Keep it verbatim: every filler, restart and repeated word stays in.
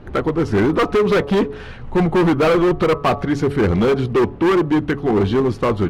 que está acontecendo. E nós temos aqui como convidada a doutora Patrícia Fernandes, doutora em biotecnologia nos Estados Unidos.